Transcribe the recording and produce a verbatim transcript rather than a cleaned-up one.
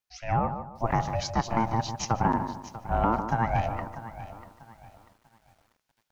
Feu unes vistes netes sobre l'horta de Lleida.